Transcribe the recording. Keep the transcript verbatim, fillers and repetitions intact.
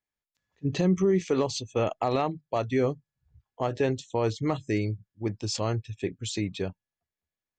Contemporary philosopher Alain Badiou identifies matheme with the scientific procedure.